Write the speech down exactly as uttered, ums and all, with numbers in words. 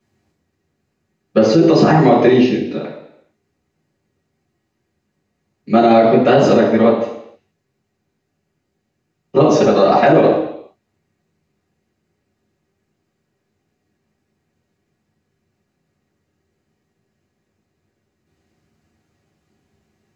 بس انت صحيح ما قلتليش انت. ما انا كنت هسألك دلوقتي. خلاص يا حلوة.